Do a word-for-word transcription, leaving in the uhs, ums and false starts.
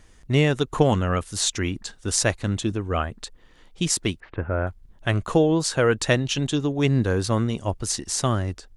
Near the corner of the street, the second to the right, he speaks to her, and calls her attention to the windows on the opposite side.